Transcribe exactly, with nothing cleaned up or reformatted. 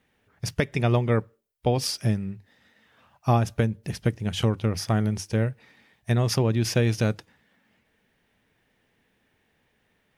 expecting a longer pause and uh, spent expecting a shorter silence there. And also what you say is that